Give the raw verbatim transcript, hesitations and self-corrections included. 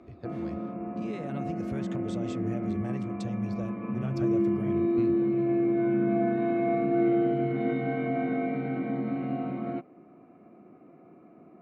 haven't we? Yeah, and I think the first conversation we have as a management team is that we don't take that for granted. Mm.